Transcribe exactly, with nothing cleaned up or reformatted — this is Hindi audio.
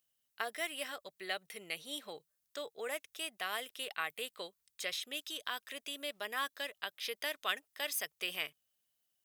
अगर यह उपलब्ध नहीं हो तो उड़द के दाल के आटे को चश्मे की आकृति में बनाकर अक्षितर्पण कर सकते हैं।